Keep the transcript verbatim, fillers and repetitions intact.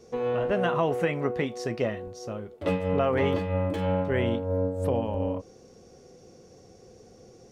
And then that whole thing repeats again. So low E, three, four.